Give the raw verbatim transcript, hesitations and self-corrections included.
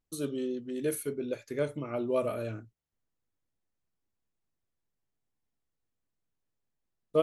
بي- بيلف بالاحتكاك مع الورقة يعني.